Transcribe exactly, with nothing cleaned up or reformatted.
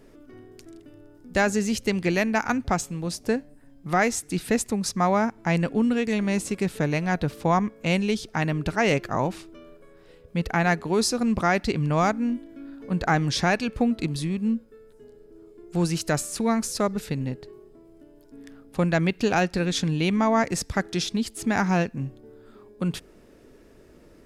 Da sie sich dem Geländer anpassen musste, weist die Festungsmauer eine unregelmäßige verlängerte Form ähnlich einem Dreieck auf, mit einer größeren Breite im Norden und einem Scheitelpunkt im Süden, wo sich das Zugangstor befindet. Von der mittelalterlichen Lehmmauer ist praktisch nichts mehr erhalten und